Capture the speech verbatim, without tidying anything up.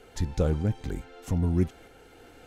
directly from original